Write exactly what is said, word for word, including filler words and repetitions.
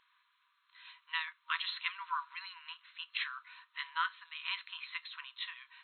Now, I just skimmed over a really neat feature, and that's that the S K six twenty-two